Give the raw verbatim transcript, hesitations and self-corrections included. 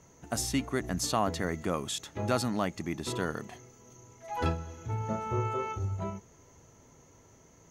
A secret and solitary ghost doesn't like to be disturbed.